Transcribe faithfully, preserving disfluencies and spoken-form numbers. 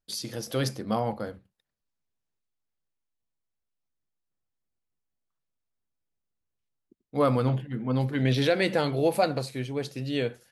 Secret Story, c'était marrant quand même. Ouais, moi non plus, moi non plus. Mais j'ai jamais été un gros fan parce que, ouais, je t'ai dit, euh,